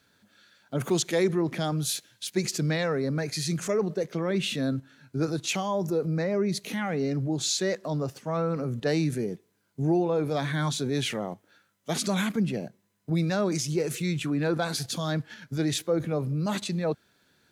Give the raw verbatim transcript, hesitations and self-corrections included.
And of course, Gabriel comes, speaks to Mary, and makes this incredible declaration that the child that Mary's carrying will sit on the throne of David, rule over the house of Israel. That's not happened yet. We know it's yet future. We know that's a time that is spoken of much in the Old Testament.